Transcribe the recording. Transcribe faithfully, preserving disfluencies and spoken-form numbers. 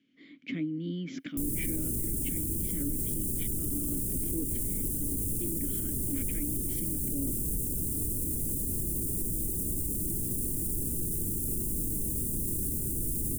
Chinese culture, Chinese heritage, uh, the food uh, in the heart of Chinese Singapore.